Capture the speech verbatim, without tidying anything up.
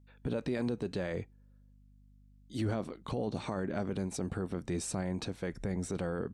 But at the end of the day, you have cold, hard evidence and proof of these scientific things that are